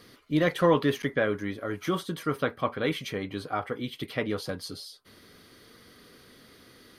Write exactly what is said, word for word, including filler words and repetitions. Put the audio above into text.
Electoral district boundaries are adjusted to reflect population changes after each decennial census.